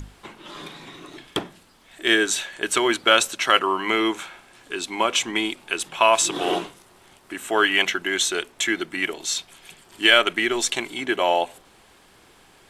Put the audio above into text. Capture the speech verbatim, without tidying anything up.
is it's always best to try to remove as much meat as possible before you introduce it to the beetles. Yeah, the beetles can eat it all,